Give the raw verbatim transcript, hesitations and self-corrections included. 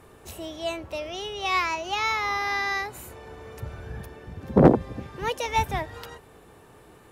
Siguiente vídeo, adiós. Muchos besos.